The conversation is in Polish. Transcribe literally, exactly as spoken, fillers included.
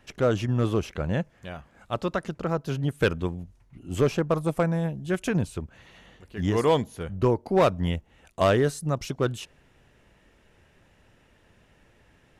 zimno Zośka, nie? Ja. A to takie trochę też nie fair, do Zosie bardzo fajne dziewczyny są. Takie jest, gorące. Dokładnie. A jest na przykład